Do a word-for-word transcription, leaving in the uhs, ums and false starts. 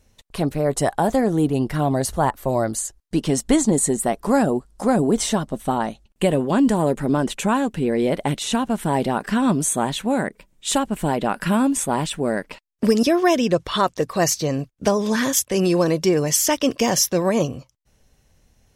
compared to other leading commerce platforms. Because businesses that grow, grow with Shopify. Get a one dollar per month trial period at shopify.com slash work. Shopify.com slash work. When you're ready to pop the question, the last thing you want to do is second guess the ring.